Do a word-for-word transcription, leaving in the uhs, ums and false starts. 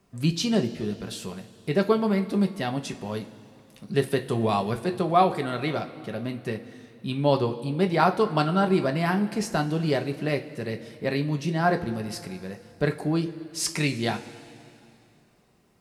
vicina di più le persone, e da quel momento mettiamoci poi l'effetto wow, effetto wow che non arriva chiaramente in modo immediato, ma non arriva neanche stando lì a riflettere e a rimuginare prima di scrivere, per cui scrivia.